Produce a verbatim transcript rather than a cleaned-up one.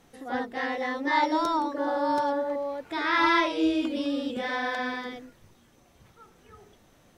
Huwag ka lang malungkot, kaibigan.